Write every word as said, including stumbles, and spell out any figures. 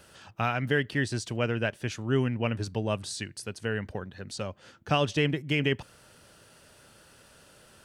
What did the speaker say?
Uh, I'm very curious as to whether that fish ruined one of his beloved suits. That's very important to him. So College Game Day, game day